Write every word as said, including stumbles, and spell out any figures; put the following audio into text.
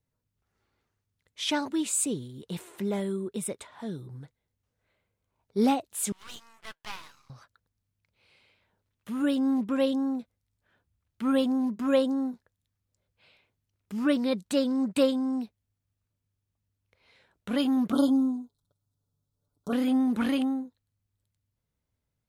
Shall we see if Flo is at home? Let's ring the bell. Bring, bring, bring, bring. Bring a ding, ding. Bring, bring, bring, bring.